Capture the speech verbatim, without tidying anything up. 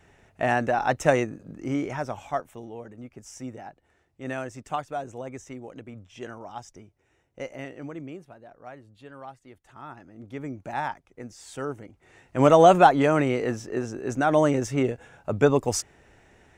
And uh, I tell you, he has a heart for the Lord, and you can see that. You know, as he talks about his legacy wanting to be generosity. And, and what he means by that, right, is generosity of time and giving back and serving. And what I love about Yoni is, is, is not only is he a, a biblical